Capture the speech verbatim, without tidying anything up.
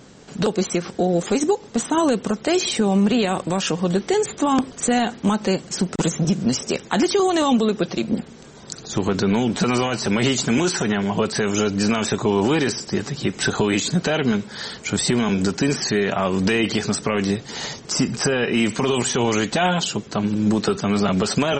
дописів у Фейсбук писали про те, що мрія вашого дитинства – це мати суперздібності. А для чого вони вам були потрібні? Слухайте, ну це називається магічним мисленням, але це вже дізнався, коли виріс, є такий психологічний термін, що всім нам в дитинстві, а в деяких насправді це і впродовж всього життя, щоб там бути, там, не знаю, безсмертним,